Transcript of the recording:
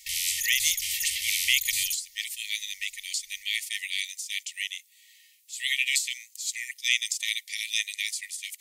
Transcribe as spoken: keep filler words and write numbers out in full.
Santorini, Mykonos, the beautiful island of Mykonos, and then my favorite island, Santorini. So we're going to do some snorkeling and stand-up paddling and that sort of stuff